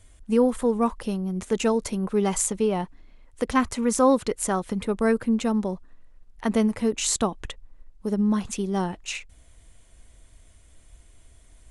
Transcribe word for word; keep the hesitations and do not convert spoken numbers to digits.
The awful rocking and the jolting grew less severe, the clatter resolved itself into a broken jumble, and then the coach stopped with a mighty lurch.